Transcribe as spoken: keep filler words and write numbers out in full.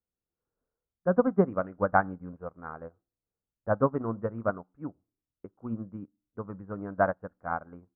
Da dove derivano i guadagni di un giornale? Da dove non derivano più e quindi dove bisogna andare a cercarli?